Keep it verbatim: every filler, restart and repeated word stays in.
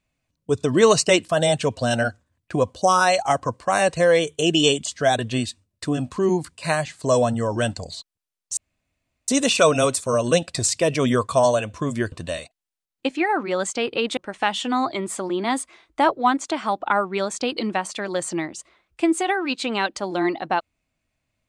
with the Real Estate Financial Planner to apply our proprietary eighty-eight strategies to improve cash flow on your rentals. See the show notes for a link to schedule your call and improve your today. If you're a real estate agent professional in Salinas that wants to help our real estate investor listeners, consider reaching out to learn about